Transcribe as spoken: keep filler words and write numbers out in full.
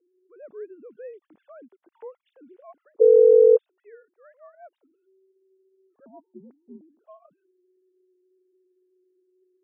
Whatever it is of faith which finds its support and the offering here during our absence. God.